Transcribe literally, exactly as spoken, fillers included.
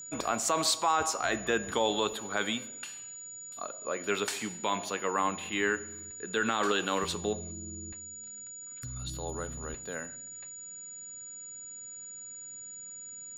On some spots, I did go a little too heavy. Uh, like there's a few bumps like around here. They're not really noticeable. That's the old rifle right there.